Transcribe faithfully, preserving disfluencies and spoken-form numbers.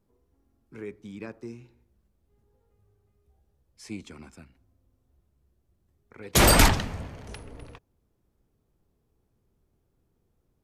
¿Retírate? Sí, Jonathan. Retírate.